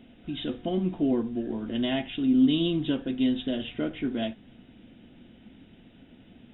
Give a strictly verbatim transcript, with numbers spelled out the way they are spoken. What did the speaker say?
piece of foam core board and actually leans up against that structure vac.